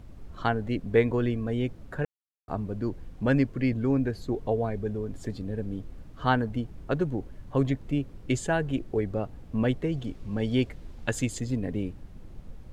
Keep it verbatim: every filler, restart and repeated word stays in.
ꯍꯥꯟꯅꯗꯤ ꯕꯦꯡꯒꯣꯂꯤ ꯃꯌꯦꯛ ꯈꯔ ꯑꯝꯕꯗꯨ ꯃꯅꯤꯄꯨꯔꯤ ꯂꯣꯟꯗꯁꯨ ꯑꯋꯥꯏꯕ ꯂꯣꯟ ꯁꯤꯖꯤꯟꯅꯔꯝꯃꯤ ꯍꯥꯟꯅꯗꯤ ꯑꯗꯨꯕꯨ ꯍꯧꯖꯤꯛꯇꯤ ꯏꯁꯥꯒꯤ ꯑꯣꯏꯕ ꯃꯩꯇꯩꯒꯤ ꯃꯌꯦꯛ ꯑꯁꯤ ꯁꯤꯖꯤꯟꯅꯔꯦ꯫